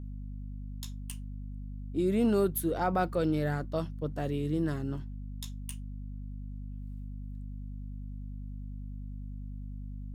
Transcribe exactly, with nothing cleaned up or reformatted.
iri na otu agbakọnyere atọ pụtara iri na anọ.